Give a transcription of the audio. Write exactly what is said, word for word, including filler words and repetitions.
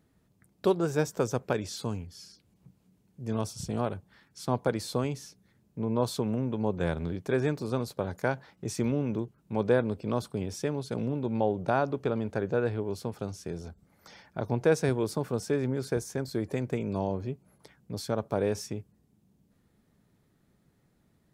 Todas estas aparições de Nossa Senhora são aparições no nosso mundo moderno. De trezentos anos para cá, esse mundo moderno que nós conhecemos é um mundo moldado pela mentalidade da Revolução Francesa. Acontece a Revolução Francesa em mil setecentos e oitenta e nove, Nossa Senhora aparece